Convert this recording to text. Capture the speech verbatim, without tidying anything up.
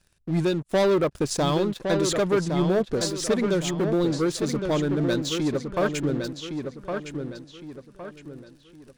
We then followed up the sound and discovered Eumolpus sitting there scribbling verses upon an immense sheet of parchment.